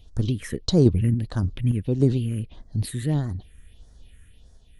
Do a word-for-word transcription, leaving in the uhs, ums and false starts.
police at table in the company of Olivier and Suzanne.